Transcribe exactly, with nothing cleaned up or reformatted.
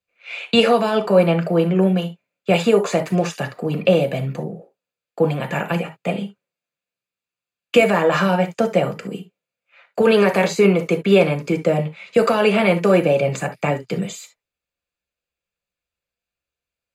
Iho valkoinen kuin lumi ja hiukset mustat kuin ebenpuu, kuningatar ajatteli. Keväällä haave toteutui. Kuningatar synnytti pienen tytön, joka oli hänen toiveidensa täyttymys.